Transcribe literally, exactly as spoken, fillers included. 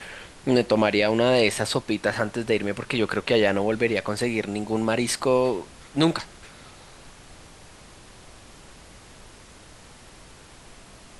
Me tomaría una de esas sopitas antes de irme porque yo creo que allá no volvería a conseguir ningún marisco nunca.